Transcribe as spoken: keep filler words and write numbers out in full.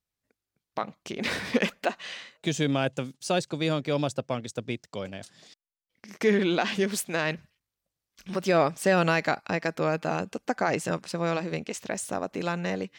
pankkiin. että, Kysymään, että saisiko vihonkin omasta pankista bitcoineja? Kyllä, just näin. Mutta joo, se on aika, aika tuota, totta kai se, on, se voi olla hyvinkin stressaava tilanne, eli